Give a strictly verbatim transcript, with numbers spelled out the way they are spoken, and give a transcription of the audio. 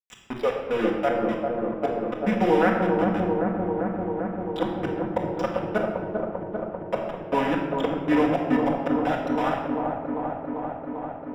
People around